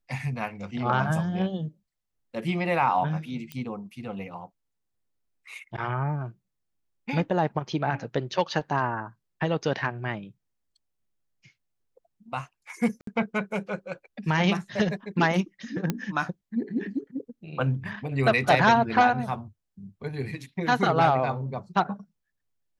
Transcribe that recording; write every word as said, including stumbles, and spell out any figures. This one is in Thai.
นานกว่าพี่ประว้ามาณสองเดือนยแต่พี่ไม่ได้ลาออกอ่านะพี่พี่โดนพี่โดนเล y o ออฟอ่าไม่เป็นไรบางทีมันอาจจะเป็นโชคชะตาให้เราเจอทางใหม่บ้า ไหม มา ไหม มา อืมมันมันอยู่แต่ในใจแต่ถ้าถ้าเป็นหมื่นล้านคำมันอยู่ในใจเป็นหมื่นถ้าสำหรับล้านคำกับถ้า